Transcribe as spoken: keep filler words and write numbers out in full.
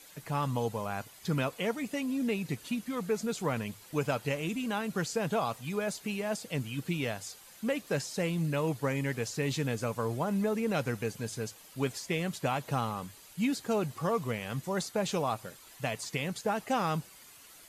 Com mobile app to mail everything you need to keep your business running with up to eighty-nine percent off U S P S and U P S. Make the same no-brainer decision as over one million other businesses with Stamps dot com. Use code PROGRAM for a special offer. That's Stamps dot com.